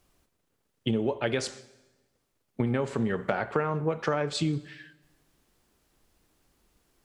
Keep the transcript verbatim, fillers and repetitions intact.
you know, I guess we know from your background what drives you.